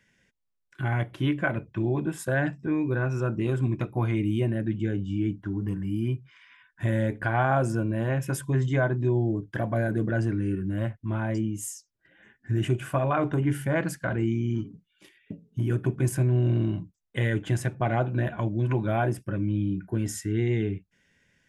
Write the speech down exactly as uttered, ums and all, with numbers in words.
Aqui, cara, tudo certo, graças a Deus, muita correria, né, do dia a dia e tudo ali, é, casa, né, essas coisas diárias do trabalhador brasileiro, né, mas deixa eu te falar, eu tô de férias, cara, e, e eu tô pensando, é, eu tinha separado, né, alguns lugares para mim conhecer,